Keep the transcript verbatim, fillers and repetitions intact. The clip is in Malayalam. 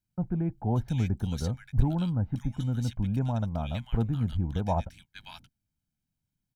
ഭ്രൂണത്തിലെ കോശമെടുക്കുന്നത് ഭ്രൂണം നശിപ്പിക്കുന്നതിന് തുല്യമാണെന്നാണ് പ്രതിനിധിയുടെ വാദം.